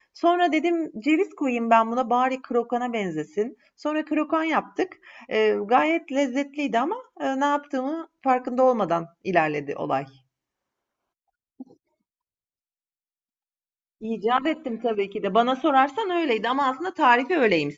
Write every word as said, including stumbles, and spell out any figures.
Sonra dedim ceviz koyayım ben buna, bari krokana benzesin. Sonra krokan yaptık. Ee, gayet lezzetliydi ama e, ne yaptığımı farkında olmadan ilerledi olay. İcat ettim tabii ki de. Bana sorarsan öyleydi ama aslında tarifi öyleymiş.